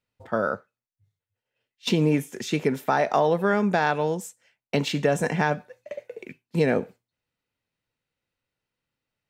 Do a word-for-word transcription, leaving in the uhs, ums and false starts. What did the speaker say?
her. She needs, she can fight all of her own battles, and she doesn't have, you know,